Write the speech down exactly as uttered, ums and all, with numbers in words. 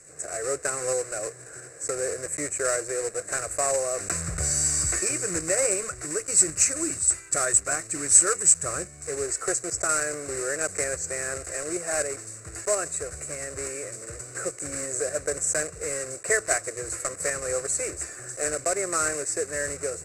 I wrote down a little note so that in the future I was able to kind of follow up. Even the name, Lickies and Chewies, ties back to his service time. It was Christmas time, we were in Afghanistan, and we had a bunch of candy and cookies that had been sent in care packages from family overseas. And a buddy of mine was sitting there and he goes,